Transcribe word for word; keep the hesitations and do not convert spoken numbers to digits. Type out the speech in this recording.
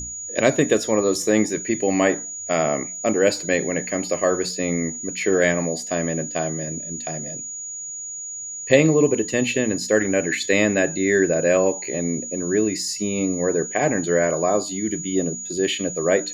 And I think that's one of those things that people might um, underestimate when it comes to harvesting mature animals time in and time in and time in. Paying a little bit of attention and starting to understand that deer, that elk, and, and really seeing where their patterns are at allows you to be in a position at the right